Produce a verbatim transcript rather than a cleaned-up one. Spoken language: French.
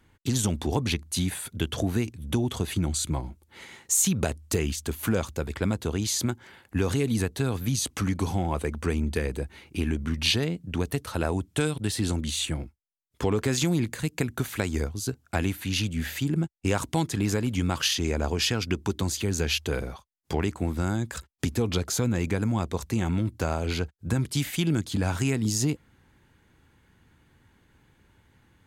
Ils ont pour objectif de trouver d'autres financements. Si Bad Taste flirte avec l'amateurisme, le réalisateur vise plus grand avec Brain Dead et le budget doit être à la hauteur de ses ambitions. Pour l'occasion, il crée quelques flyers à l'effigie du film et arpente les allées du marché à la recherche de potentiels acheteurs. Pour les convaincre, Peter Jackson a également apporté un montage d'un petit film qu'il a réalisé